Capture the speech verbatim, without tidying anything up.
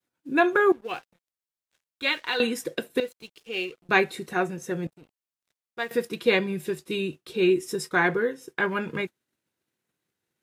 Number one, get at least fifty K by two thousand seventeen. By fifty K, I mean fifty K subscribers. I want my